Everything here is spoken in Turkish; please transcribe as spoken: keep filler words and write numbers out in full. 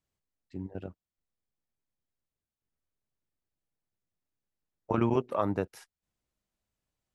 Dinlerim. Hollywood Undead.